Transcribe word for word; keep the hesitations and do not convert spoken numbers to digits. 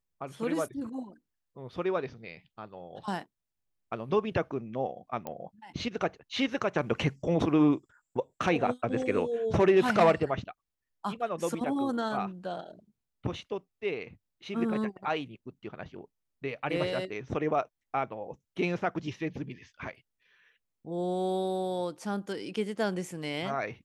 あのそれはすごい、うん、それはですね、あの、はい、あののび太くんの、あの、はい、静香ちゃん、静香ちゃんと結婚する回があったんですけど、それで使われてました。はいはい、今ののび太くんが年取って静香ちゃんに会いに行くっていう話を、うん、でありましたって、えー、それはあの原作実践済みです。はい。おー、ちゃんといけてたんですね。はい。